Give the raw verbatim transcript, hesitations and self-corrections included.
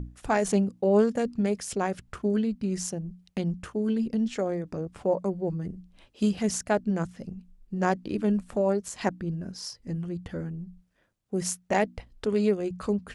sacrificing all that makes life truly decent and truly enjoyable for a woman, he has got nothing, not even false happiness in return. With that dreary conclusion,